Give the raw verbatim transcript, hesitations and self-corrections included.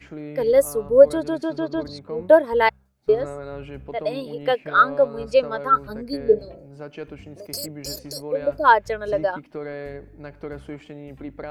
कल्ह अ, सुबुह जो थोड़ी जो देरि जो जो जो सफ़रु निकम, स्कूटर हलाए to पियसि, znamená, že potom तॾहिं u हिक nich कांग मुंहिंजे uh, मथां zapadá hंगी také ॾिनो začiatočnícke chyby, že si zvolia उॿिका अचण लॻा। cviky, ktoré, na ktoré sú ešte není pripravení.